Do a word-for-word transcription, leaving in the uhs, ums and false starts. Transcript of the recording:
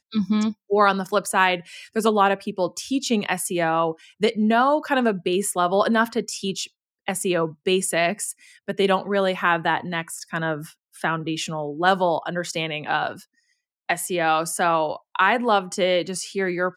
Mm-hmm. Or on the flip side, there's a lot of people teaching S E O that know kind of a base level enough to teach S E O basics, but they don't really have that next kind of foundational level understanding of S E O. So I'd love to just hear your